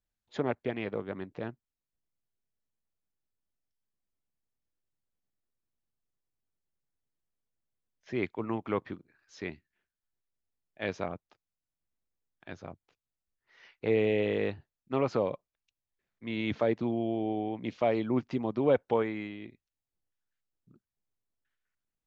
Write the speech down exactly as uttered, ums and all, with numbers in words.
Sono al pianeta, ovviamente, eh. Sì, col nucleo più... Sì, esatto, esatto. E non lo so, mi fai tu, mi fai l'ultimo due e poi...